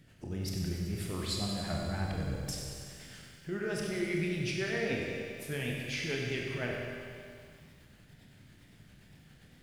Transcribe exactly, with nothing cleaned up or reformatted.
Pleased to bring the first song to have Rabbit. Who does K B J think should get credit?